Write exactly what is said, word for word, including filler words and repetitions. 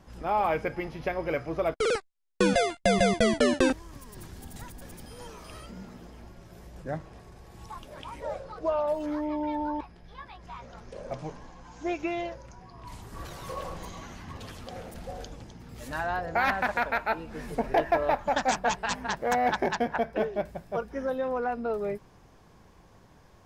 No, ese pinche chango que le puso la... ¿Ya? ¡Wow! ¡Sigue! De nada, de nada. ¿Por qué salió volando, güey?